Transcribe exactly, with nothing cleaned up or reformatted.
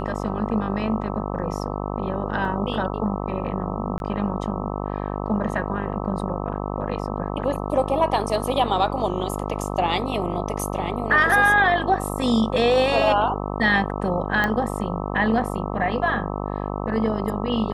situación últimamente, pues por eso. Ella ha buscado Sí, como que no, no quiere mucho conversar con, el- con su papá, por eso, pues. y pues creo que la canción se llamaba como No es que te extrañe o No te extraño, una cosa así, Ah, algo así, ¿verdad? exacto, algo así, algo así, por ahí va. Pero yo, yo vi,